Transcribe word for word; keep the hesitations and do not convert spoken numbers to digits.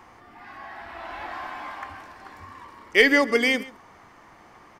If you believe